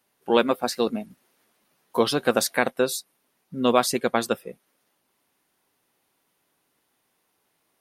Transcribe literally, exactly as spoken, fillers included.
problema fàcilment, cosa que Descartes no va ser capaç de fer.